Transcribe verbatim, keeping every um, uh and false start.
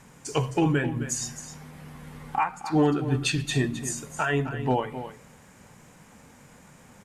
of Omens. Act one of the chieftains eyeing the boy.